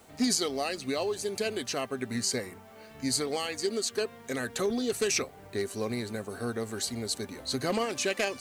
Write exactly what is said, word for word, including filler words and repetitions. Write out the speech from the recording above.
These are the lines we always intended Chopper to be saying. These are the lines in the script and are totally official. Dave Filoni has never heard of or seen this video. So come on, check out